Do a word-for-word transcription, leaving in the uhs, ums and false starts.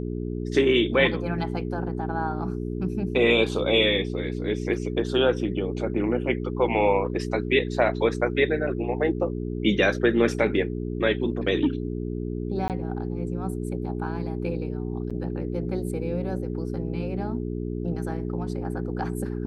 Sí, Como que bueno, tiene un efecto retardado. eso, eso, eso, es, es- eso iba a decir yo. O sea, tiene un efecto como estás bien, o sea, o estás bien en algún momento y ya después no estás bien. No hay punto medio. Claro, acá decimos se te apaga la tele, como de repente el cerebro se puso en negro y no sabes cómo llegas a tu casa.